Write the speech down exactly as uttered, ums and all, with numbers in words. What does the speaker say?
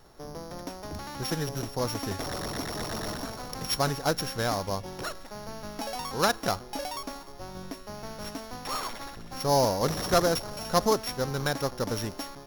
Wir sind jetzt ein bisschen vorsichtig. Zwar nicht allzu schwer, aber... Ratka! So, und ich glaube, er ist kaputt. Wir haben den Mad Doctor besiegt.